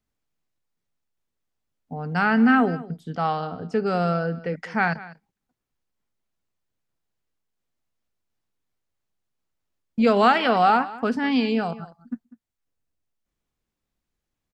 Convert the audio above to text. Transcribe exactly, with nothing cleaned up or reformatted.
哦，那那我不知道了，这个得看。有啊有啊，佛山也有。